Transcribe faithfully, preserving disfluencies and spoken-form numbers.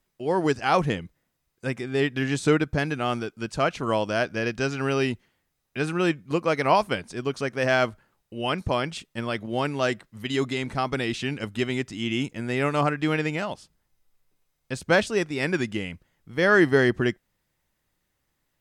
or without him. Like they they're just so dependent on the, the touch for all that that it doesn't really it doesn't really look like an offense. It looks like they have one punch and like one like video game combination of giving it to Edey, and they don't know how to do anything else. Especially at the end of the game. Very, very predictable.